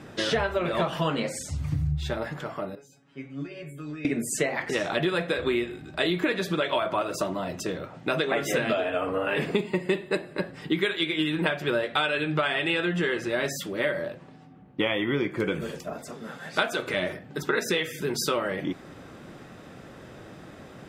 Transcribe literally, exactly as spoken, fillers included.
Chandler Cajones. Chandler Cajones. He leads the league in sacks. Yeah, I do like that we... Uh, you could have just been like, oh, I bought this online, too. Nothing would have said... I did buy it online. you, could, you, you didn't have to be like, oh, I didn't buy any other jersey. I swear it. Yeah, you really could have. Thought something. That's okay. It's better safe than sorry.